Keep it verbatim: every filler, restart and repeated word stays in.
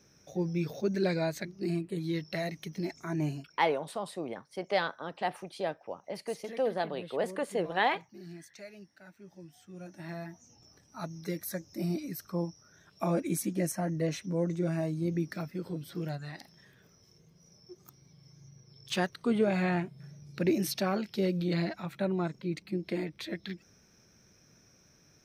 भी खुद लगा सकते हैं कि ये टायर कितने आने हैं। Allez, on s'en souvient. C'était un, un clafoutis à quoi? Est-ce que c'était aux abricots? Est-ce que c'est vrai? Steering काफी खूबसूरत है, आप देख सकते हैं इसको, और इसी के साथ डैशबोर्ड जो है ये भी काफी खूबसूरत है। छत को जो है प्री इंस्टॉल किया गया है आफ्टर मार्केट, क्योंकि ट्रैक्टर